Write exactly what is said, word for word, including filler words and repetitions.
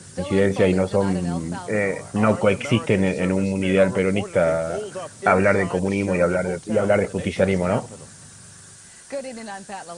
disidencia y no son, eh, no coexisten en, en un ideal peronista hablar de comunismo y hablar de, y hablar de justicialismo, ¿no?